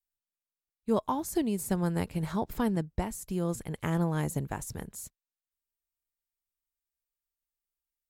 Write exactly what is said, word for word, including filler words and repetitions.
You'll also need someone that can help find the best deals and analyze investments.